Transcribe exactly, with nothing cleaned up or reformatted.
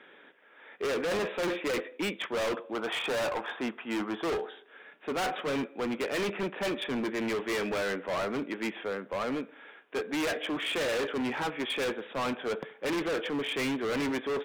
It then associates each weld with a share of C P U resource. So that's when, when you get any contention within your VMware environment, your vSphere environment, that the actual shares, when you have your shares assigned to any virtual machines or any resource